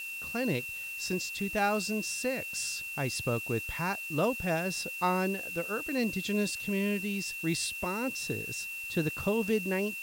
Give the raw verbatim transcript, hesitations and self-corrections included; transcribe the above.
clinic since two thousand six. I spoke with Pat Lopez on the urban indigenous community's responses to the COVID nineteen